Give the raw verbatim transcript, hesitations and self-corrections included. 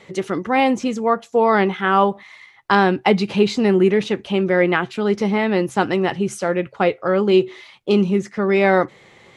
different brands he's worked for and how um, education and leadership came very naturally to him and something that he started quite early in his career.